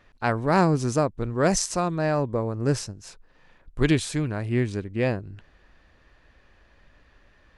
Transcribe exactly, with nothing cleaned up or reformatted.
I rouses up and rests on my elbow and listens. Pretty soon I hears it again.